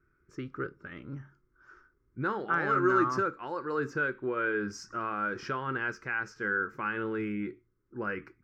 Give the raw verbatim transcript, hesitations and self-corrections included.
secret thing. No, all it really know. took, all it really took was uh, Sean as Castor finally like